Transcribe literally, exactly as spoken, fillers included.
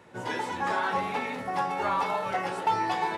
This is Johnny from